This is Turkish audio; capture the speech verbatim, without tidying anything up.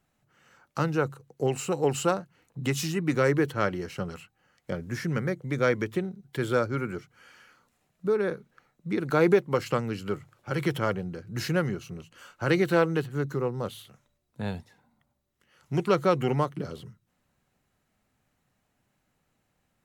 Ancak olsa olsa geçici bir gaybet hali yaşanır. Yani düşünmemek bir gaybetin tezahürüdür. Böyle bir gaybet başlangıcıdır. Hareket halinde. Düşünemiyorsunuz. Hareket halinde tefekkür olmaz. Evet. Mutlaka durmak lazım.